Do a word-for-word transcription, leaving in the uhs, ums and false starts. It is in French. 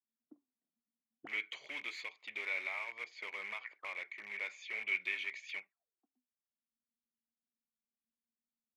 Le trou de sortie de la larve se remarque par l'accumulation de déjections.